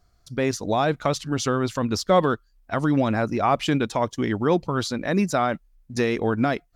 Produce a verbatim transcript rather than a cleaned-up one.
based live customer service from Discover, everyone has the option to talk to a real person anytime, day or night.